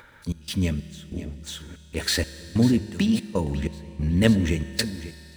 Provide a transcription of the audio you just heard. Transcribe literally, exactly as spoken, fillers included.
Nič Němců, Němců, jak se mury píchou, že nemůže nic.